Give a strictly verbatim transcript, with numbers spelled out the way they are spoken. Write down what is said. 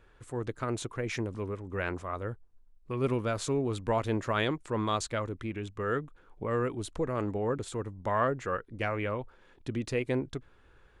for the consecration of the little grandfather. The little vessel was brought in triumph from Moscow to Petersburg, where it was put on board a sort of barge or gallio to be taken to